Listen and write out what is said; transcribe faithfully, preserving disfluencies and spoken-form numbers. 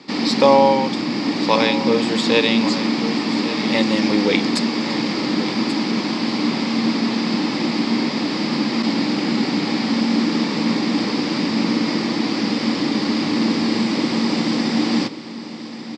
Installed, fly enclosure settings, and then we wait.